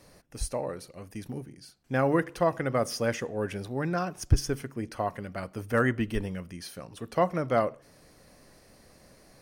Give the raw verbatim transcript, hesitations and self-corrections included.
the stars of these movies. Now, we're talking about slasher origins. We're not specifically talking about the very beginning of these films. We're talking about